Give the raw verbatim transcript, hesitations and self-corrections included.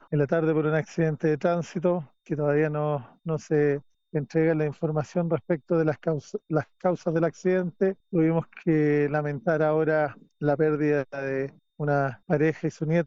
en la tarde por un accidente de tránsito, que todavía no, no se entrega la información respecto de las causas, las causas del accidente. Tuvimos que lamentar ahora la pérdida de una pareja y su nieto